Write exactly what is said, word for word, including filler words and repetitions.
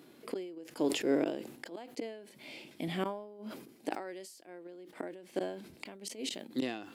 with Cultura Collective, and how the artists are really part of the conversation. Yeah,